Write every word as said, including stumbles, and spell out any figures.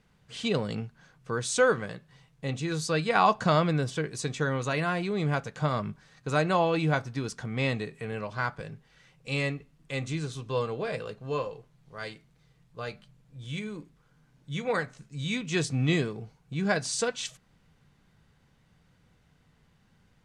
healing for a servant. And Jesus was like, yeah, I'll come. And the centurion was like, nah, you don't even have to come, because I know all you have to do is command it and it'll happen. And and Jesus was blown away, like, whoa, right? Like, you you weren't, you just knew, you had such